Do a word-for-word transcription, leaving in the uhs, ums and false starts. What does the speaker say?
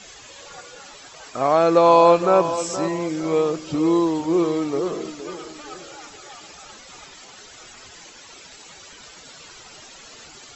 على نفسي وأتوب إليك